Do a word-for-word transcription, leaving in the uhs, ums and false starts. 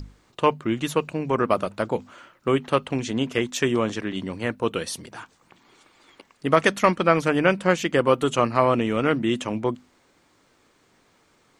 더 불기소 통보를 받았다고 로이터 통신이 게이츠 의원실을 인용해 보도했습니다. 이 밖에 트럼프 당선인은 털시 게버드 전 하원 의원을 미 정보